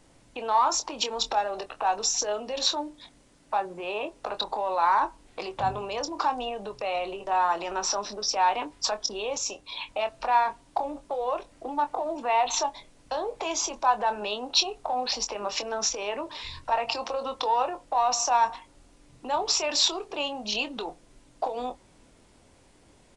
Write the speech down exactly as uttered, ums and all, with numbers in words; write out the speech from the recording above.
E nós pedimos para o deputado Sanderson fazer, protocolar. Ele está no mesmo caminho do P L da alienação fiduciária, só que esse é para compor uma conversa antecipadamente com o sistema financeiro, para que o produtor possa não ser surpreendido com